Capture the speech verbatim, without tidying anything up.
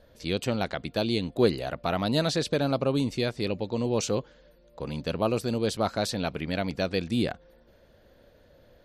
dieciocho en la capital y en Cuéllar. Para mañana se espera en la provincia cielo poco nuboso, con intervalos de nubes bajas en la primera mitad del día.